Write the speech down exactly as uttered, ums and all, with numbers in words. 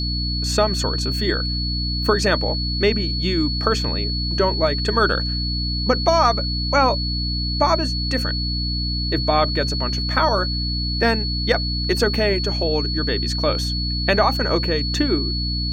some sorts of fear. For example, maybe you, personally, don't like to murder. But Bob, well, Bob is different. If Bob gets a bunch of power, then, yep, it's okay to hold your babies close. And often okay, too,